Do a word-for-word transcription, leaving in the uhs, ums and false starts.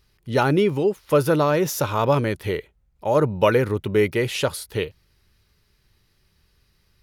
یعنی وہ فضلائے صحابہ میں تھے اور بڑے رتبے کے شخص تھے۔